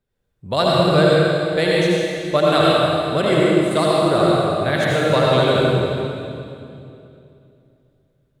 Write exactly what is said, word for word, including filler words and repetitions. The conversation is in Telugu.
బాంధవ్గర్, పెంచ్, పన్నా మరియు సాత్పురా నేషనల్ పార్కులను